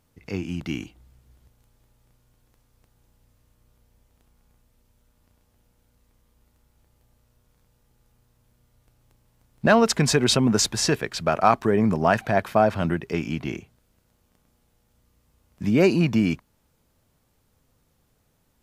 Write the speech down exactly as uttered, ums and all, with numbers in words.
A E D. Now let's consider some of the specifics about operating the LifePak five hundred A E D. The A E D